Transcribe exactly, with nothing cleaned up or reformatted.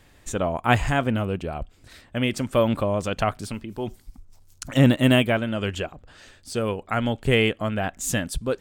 at all. I have another job. I made some phone calls. I talked to some people, and and I got another job. So I'm okay on that sense. But